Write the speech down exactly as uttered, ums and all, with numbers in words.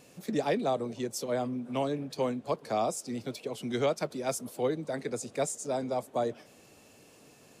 für die Einladung hier zu eurem neuen, tollen Podcast, den ich natürlich auch schon gehört habe, die ersten Folgen. Danke, dass ich Gast sein darf bei